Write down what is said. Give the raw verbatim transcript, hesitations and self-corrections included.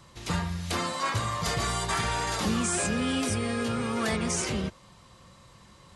He sees you when you sleep.